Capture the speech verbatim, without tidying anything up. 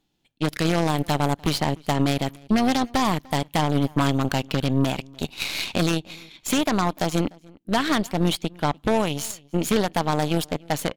jotka jollain tavalla pysäyttää meidät. Me voidaan päättää, että tämä oli nyt maailmankaikkeuden merkki. Eli siitä mä ottaisin vähän sitä mystiikkaa pois, niin sillä tavalla just, että se